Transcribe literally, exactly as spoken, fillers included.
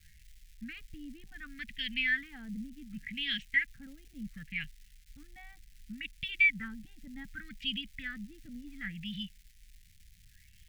मैं टीवी मरम्मत करने आह्ले आदमी गी दिक्खने आस्तै खड़ोई नेईं सकेआ। उन्नै मिट्टी दे दागें कन्नै भरोची दी प्याजी कमीज लाई दी ही।